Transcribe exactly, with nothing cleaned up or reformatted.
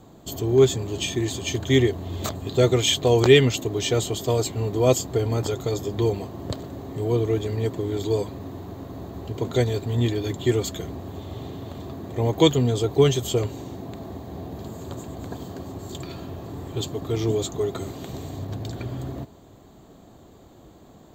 сто восемь за четыреста четыре. И так рассчитал время, чтобы сейчас осталось минут двадцать поймать заказ до дома. И вот вроде мне повезло. Но пока не отменили до Кировска. Промокод у меня закончится. Сейчас покажу во сколько.